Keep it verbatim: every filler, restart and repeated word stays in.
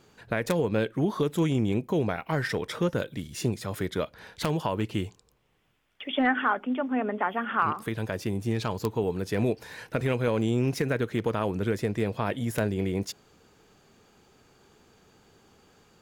来教我们如何做一名购买二手车的理性消费者。上午好 Vicky。主持人好，听众朋友们早上好、嗯、非常感谢您今天上午做客我们的节目。那听众朋友，您现在就可以拨打我们的热线电话一三零零